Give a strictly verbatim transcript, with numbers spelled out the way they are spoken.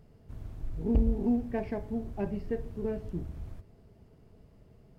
Roux, roux, cachapou, à dix-sept pour un sou.